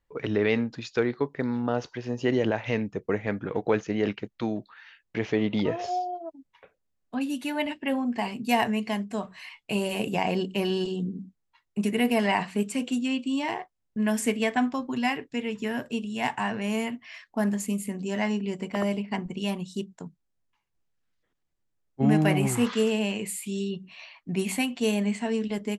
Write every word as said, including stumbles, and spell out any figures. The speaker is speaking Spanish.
el evento histórico que más presenciaría la gente, por ejemplo, o cuál sería el que tú preferirías? Oh, oye, qué buenas preguntas. Ya, me encantó. Eh, ya, el, el, yo creo que la fecha que yo iría no sería tan popular, pero yo iría a ver cuando se incendió la biblioteca de Alejandría en Egipto. Me parece Uf, que sí, dicen que en esa biblioteca